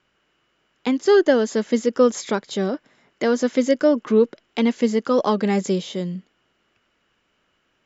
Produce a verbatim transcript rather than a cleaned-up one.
And so there was A physical structure, there was A physical group and A physical organisation.